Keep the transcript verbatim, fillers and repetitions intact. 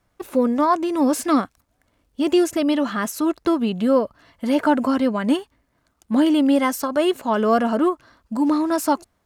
Phone नदिनुहोस् न। यदि उसले मेरो हाँसउठ्दो भिडियो रेकर्ड गऱ्यो भने मैले मेरा सबै फलोअरहरू गुमाउन सक्